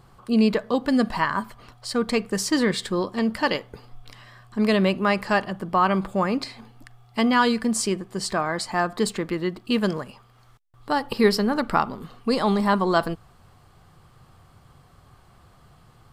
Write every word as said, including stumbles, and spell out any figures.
You need to open the path, so take the scissors tool and cut it. I'm going to make my cut at the bottom point, and now you can see that the stars have distributed evenly. But here's another problem. We only have eleven.